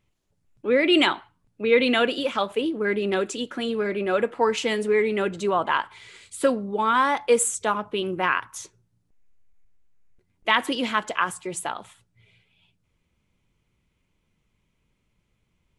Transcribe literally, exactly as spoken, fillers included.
We already know. We already know to eat healthy. We already know to eat clean. We already know to portions. We already know to do all that. So what is stopping that? That's what you have to ask yourself.